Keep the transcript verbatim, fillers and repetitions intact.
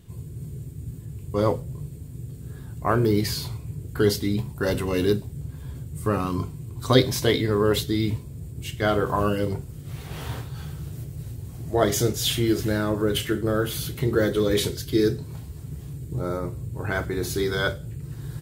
Well, our niece, Christy, graduated from Clayton State University. She got her R N license. She is now a registered nurse. Congratulations, kid. Uh, we're happy to see that.